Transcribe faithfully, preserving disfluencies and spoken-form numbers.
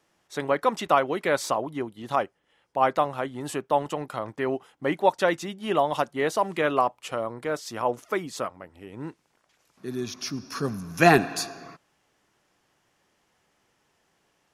成為今次大會嘅首要議題。拜登喺演說當中強調，美國制止伊朗核野心嘅立場嘅時候非常明顯。It is to prevent